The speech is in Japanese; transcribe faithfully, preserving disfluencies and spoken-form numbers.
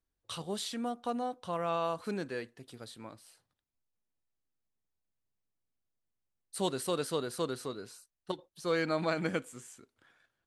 鹿児島かなから船で行った気がします。そうです、そうです、そうです、そうです、そうです。と、そういう名前のやつです。